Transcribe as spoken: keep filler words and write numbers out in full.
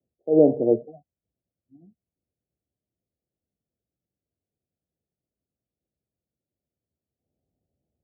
Très intéressant.